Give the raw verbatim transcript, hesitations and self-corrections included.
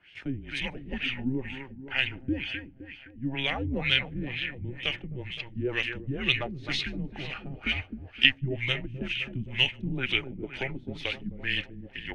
It's not what you rule and horse. You rely on that horse month after month, year after year, and that's simply not going to happen if your membership does not deliver the promises that you made in your